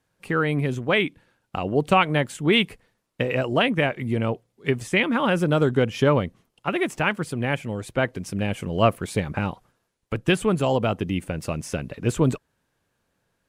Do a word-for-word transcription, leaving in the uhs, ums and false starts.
carrying his weight. Uh, we'll talk next week at length that, you know, if Sam Howell has another good showing, I think it's time for some national respect and some national love for Sam Howell. But this one's all about the defense on Sunday. This one's